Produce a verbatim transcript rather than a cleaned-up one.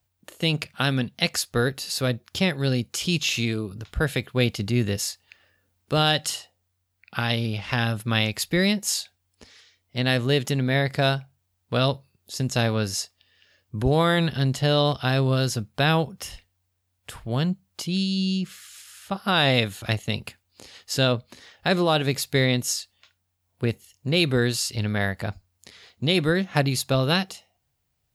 think I'm an expert, so I can't really teach you the perfect way to do this. But I have my experience, and I've lived in America, well, since I was born until I was about twenty-five, I think. So I have a lot of experience with neighbors in America. Neighbor, how do you spell that?